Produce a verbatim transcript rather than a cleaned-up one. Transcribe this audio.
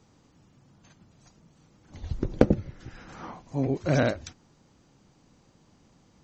好誒。